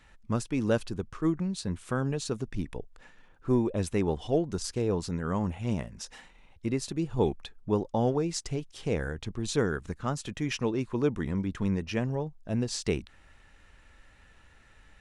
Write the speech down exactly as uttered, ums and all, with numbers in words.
must be left to the prudence and firmness of the people, who, as they will hold the scales in their own hands, it is to be hoped will always take care to preserve the constitutional equilibrium between the general and the state.